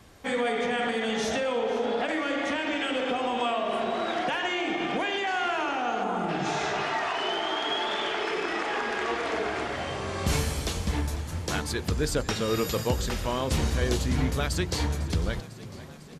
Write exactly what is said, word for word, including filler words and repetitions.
Heavyweight champion is still heavyweight champion of the Commonwealth, Danny Williams. That's it for this episode of the Boxing Files from K O T V Classics. Until next